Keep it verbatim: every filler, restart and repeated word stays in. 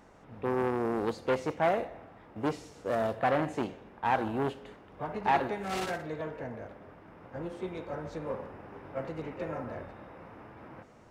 to specify this uh, currency are used. What is written on that legal tender? Have you seen the currency note? What is written on that?